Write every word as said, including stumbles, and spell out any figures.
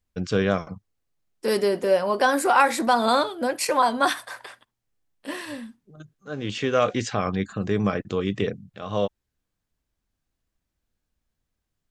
这样。对对对，我刚说二十磅，嗯，能吃完吗？那你去到一场，你肯定买多一点，然后